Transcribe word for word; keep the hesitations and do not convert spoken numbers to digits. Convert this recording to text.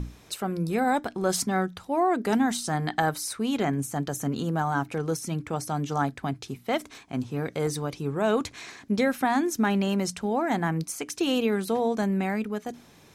From Europe, listener Tor Gunnarsson of Sweden sent us an email after listening to us on July twenty-fifth, and here is what he wrote. Dear friends, my name is Tor, and I'm sixty-eight years old and married with a